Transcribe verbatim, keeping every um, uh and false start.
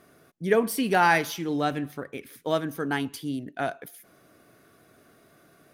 you don't see guys shoot eleven for eight, eleven for nineteen uh,